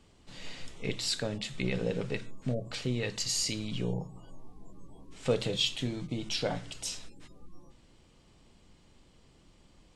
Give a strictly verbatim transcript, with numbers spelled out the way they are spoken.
it's going to be a little bit more clear to see your footage to be tracked.